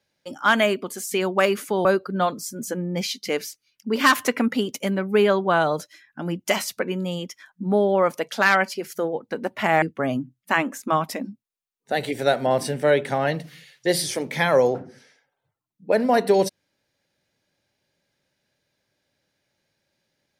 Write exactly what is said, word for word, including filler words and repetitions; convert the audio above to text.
unable to see a way forward, woke nonsense and initiatives. We have to compete in the real world, and we desperately need more of the clarity of thought that the pair bring. Thanks, Martin. Thank you for that, Martin. Very kind. This is from Carol. When my daughter